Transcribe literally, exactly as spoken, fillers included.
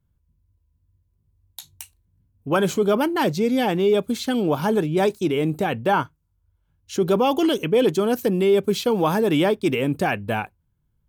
Wane shugaban Najeriya ne ya fi shan wahalar yaƙi da 'yan ta'adda? Shugaba Goodluck Ebele Jonathan ne ya fi shan wahalar yaƙi da 'yan ta'adda.